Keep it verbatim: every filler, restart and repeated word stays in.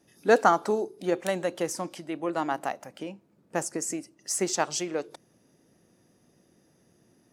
Là, tantôt, il y a plein de questions qui déboulent dans ma tête, OK? Parce que c'est chargé, là.